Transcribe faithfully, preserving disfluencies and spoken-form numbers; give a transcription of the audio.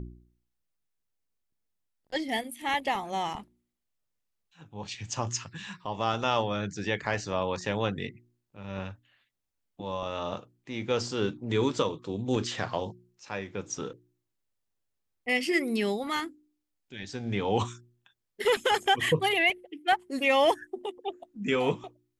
我全擦掌了。我去操场，好吧，那我们直接开始吧。我先问你，呃，我第一个是牛走独木桥，猜一个字。呃，是牛吗？对，是牛，我以为你说牛。牛。